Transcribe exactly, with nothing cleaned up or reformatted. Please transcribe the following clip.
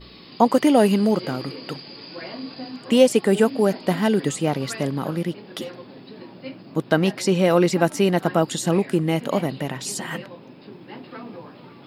Onko tiloihin murtauduttu? Tiesikö joku, että hälytysjärjestelmä oli rikki? Mutta miksi he olisivat siinä tapauksessa lukinneet oven perässään?